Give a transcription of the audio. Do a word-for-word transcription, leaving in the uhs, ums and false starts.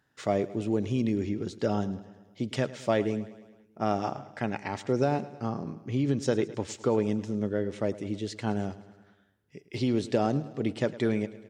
fight was when he knew he was done. He kept fighting uh, kind of after that. Um, he even said it going into the McGregor fight that he just kind of, he was done, but he kept doing it